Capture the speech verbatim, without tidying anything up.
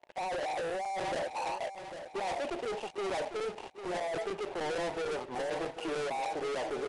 I, I love that. Yeah, I think it's interesting. I think, you know, I think it's a little bit of morbid curiosity. I think